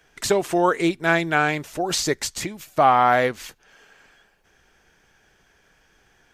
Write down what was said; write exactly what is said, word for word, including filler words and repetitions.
six oh four, eight nine nine, four six two five.